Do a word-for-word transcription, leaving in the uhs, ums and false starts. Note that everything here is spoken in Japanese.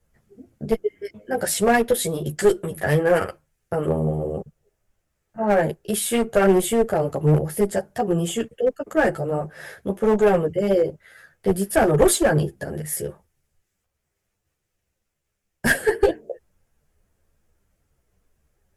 で、なんか姉妹都市に行くみたいな、あのーはい、いっしゅうかん、にしゅうかんかもう忘れちゃった、多分に週、とおかくらいかな、のプログラムで、で、実はあの、ロシアに行ったんですよ。